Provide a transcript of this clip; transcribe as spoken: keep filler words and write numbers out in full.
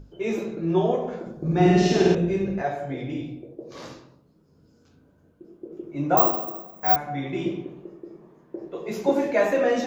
is not mentioned in F B D. In the F B D. तो इसको फिर कैसे मेंशन